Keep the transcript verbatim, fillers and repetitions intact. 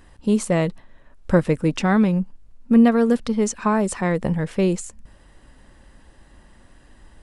He said, "Perfectly charming," but never lifted his eyes higher than her face.